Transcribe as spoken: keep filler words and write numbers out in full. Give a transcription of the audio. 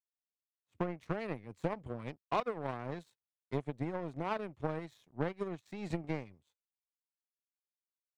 spring training at some point. Otherwise, if a deal is not in place, regular season games.